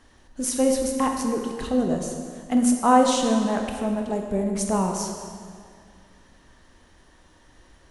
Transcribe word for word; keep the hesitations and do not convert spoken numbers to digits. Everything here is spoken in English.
His face was absolutely colourless, and his eyes shone out from it like burning stars.